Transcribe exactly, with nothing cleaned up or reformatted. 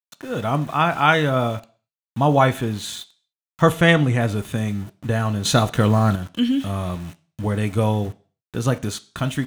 Good. I'm. I. I. Uh, my wife is. Her family has a thing down in South Carolina, mm-hmm. um, where they go. There's like this country